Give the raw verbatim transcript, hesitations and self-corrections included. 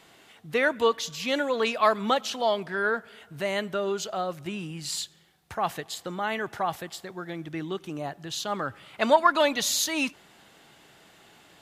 Their books generally are much longer than those of these prophets, the minor prophets that we're going to be looking at this summer. And what we're going to see